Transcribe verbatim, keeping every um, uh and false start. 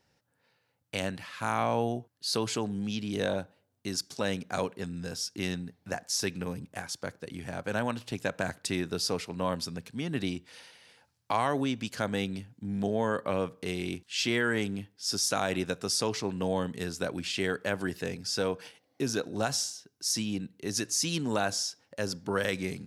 and how social media is playing out in this, in that signaling aspect that you have. And I want to take that back to the social norms in the community. Are we becoming more of a sharing society, that the social norm is that we share everything? So is it less seen, is it seen less as bragging